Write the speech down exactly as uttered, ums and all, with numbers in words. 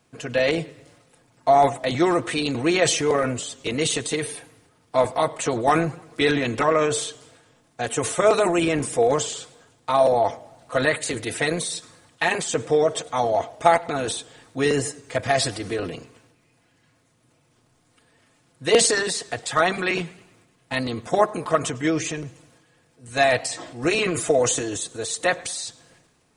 today of a European reassurance initiative of up to one billion dollars uh, to further reinforce our collective defense and support our partners with capacity building. This is a timely and important contribution that reinforces the steps